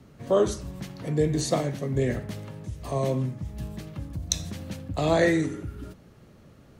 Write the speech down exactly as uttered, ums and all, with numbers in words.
first and then decide from there. Um, I